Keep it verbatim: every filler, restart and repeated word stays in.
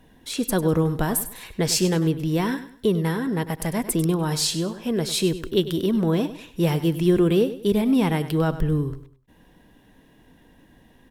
ciĩtagwo rhombus na ciĩna mĩthia ĩna na gatagatĩ-inĩ wacio hena shape ĩngĩ ĩmwe ya gĩthiũrũrĩ ĩrĩa nĩ ya rangi wa blue.